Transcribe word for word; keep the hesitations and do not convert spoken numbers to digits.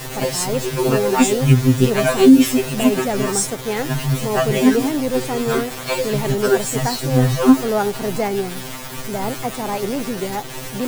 terkait mengenai jurusan, baik jalur masuknya maupun pilihan jurusannya, pilihan universitasnya, peluang kerjanya. Dan acara ini juga